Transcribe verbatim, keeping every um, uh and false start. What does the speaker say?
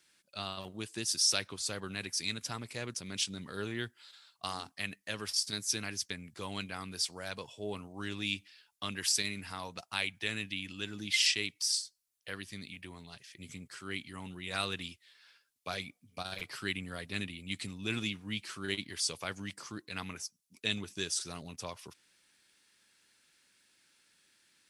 uh, with this is Psycho Cybernetics and Atomic Habits. I mentioned them earlier. Uh, and ever since then, I just been going down this rabbit hole and really understanding how the identity literally shapes everything that you do in life. And you can create your own reality by by creating your identity, and you can literally recreate yourself. I've recreated, and I'm going to end with this because I don't want to talk for